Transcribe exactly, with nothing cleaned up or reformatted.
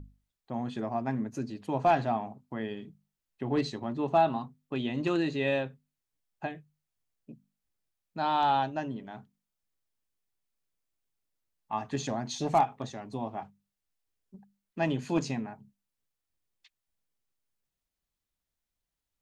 东西的话，那你们自己做饭上会就会喜欢做饭吗？会研究这些烹？那那你呢？啊，就喜欢吃饭，不喜欢做饭。那你父亲呢？